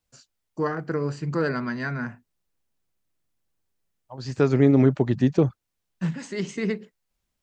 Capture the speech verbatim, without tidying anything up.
cuatro o cinco de la mañana. Vamos, si estás durmiendo muy poquitito. Sí, sí.